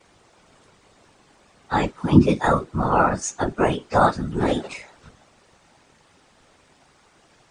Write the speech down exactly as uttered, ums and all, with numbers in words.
I pointed out Mars, a bright dot in light.